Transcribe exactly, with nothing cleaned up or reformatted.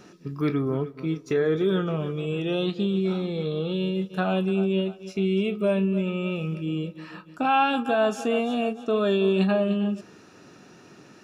गुरुओं की चरणों में रहिए, थाली अच्छी बनेगी। कागा से तोए हंस